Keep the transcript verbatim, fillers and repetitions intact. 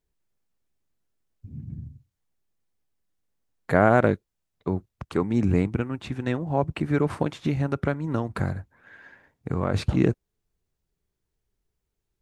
Cara, o que eu me lembro, eu não tive nenhum hobby que virou fonte de renda pra mim, não, cara. Eu acho que